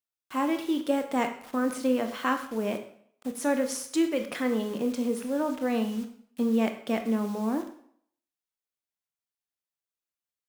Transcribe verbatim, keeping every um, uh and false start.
How did he get that quantity of half-wit, that sort of stupid cunning into his little brain, and yet get no more?